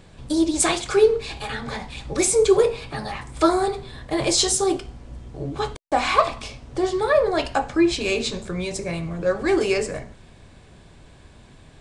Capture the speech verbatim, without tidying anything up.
Edie's ice cream, and I'm gonna listen to it, and I'm gonna have fun, and it's just like, what the heck? There's not even like appreciation for music anymore. There really isn't.